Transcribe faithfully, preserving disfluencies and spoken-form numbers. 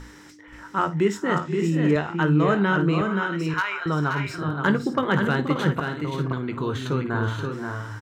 Uh, business, uh, business, si uh, Alona, si, uh, Alona, may, Alona, kamusta? Ano po bang advantage, advantage ng negosyo na